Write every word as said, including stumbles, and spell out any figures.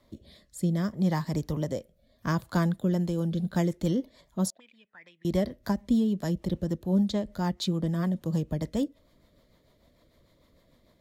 சீனா நிராகரித்துள்ளது. ஆப்கான் குழந்தை ஒன்றின் கழுத்தில் ஆஸ்திரேலிய படை வீரர் கத்தியை வைத்திருப்பது போன்ற காட்சியுடனான புகைப்படத்தை